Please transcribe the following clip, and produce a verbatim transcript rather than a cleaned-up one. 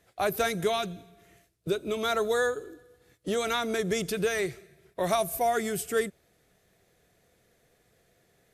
I thank God that no matter where you and I may be today or how far you strayed,